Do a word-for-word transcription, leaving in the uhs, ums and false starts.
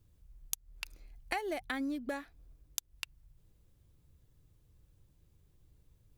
Ele anyigba.